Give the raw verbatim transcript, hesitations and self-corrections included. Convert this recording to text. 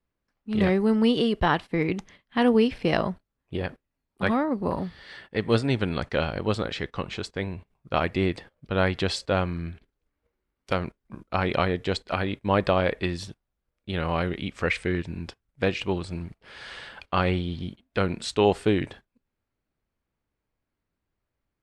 You yeah. know, when we eat bad food, how do we feel? Yeah. Like, horrible. It wasn't even like a, it wasn't actually a conscious thing that I did, but I just, um, don't, I, I just, I, my diet is, you know, I eat fresh food and vegetables, and I don't store food.